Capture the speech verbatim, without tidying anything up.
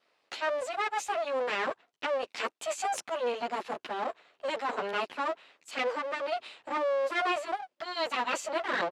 Tansina basaliunaw, आंनि खाथिसिन स्कुलनि लोगोफोरखौ लोगो हमनायखौ सानहरनानै रंजानायजों गोजागासिनो दं।